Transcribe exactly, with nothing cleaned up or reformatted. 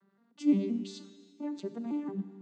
Jeeves, answered the man.